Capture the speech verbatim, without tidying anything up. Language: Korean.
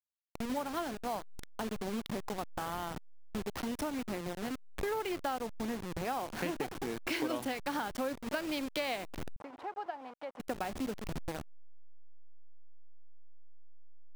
공모를 하면서 아, 이게 너무 될 것 같다. 이게 당첨이 되면은 플로리다로 보내준대요. 그래서 제가 저희 부장님께, 지금 최 부장님께 직접 말씀도 드렸어요.